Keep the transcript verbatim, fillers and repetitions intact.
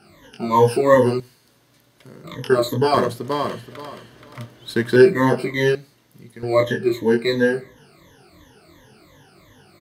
on all four of them. Uh, across the bottom. Across the bottom. The bottom. Six eight drops again. You can watch it just wick in there.